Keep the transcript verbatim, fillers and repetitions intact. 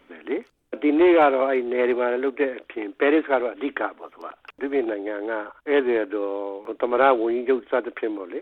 မယ်လေဒီနေ့ကတော့အဲ့နယ်တွေမှာလုပ်တဲ့အပြင်ပဲရစ်ကတော့အဓိကပေါ့သူကဒီပြင်နိုင်ငံကအဲ့ဒီတော့သမရဝန်ကြီးချုပ်စသဖြင့်ပေါ့လေ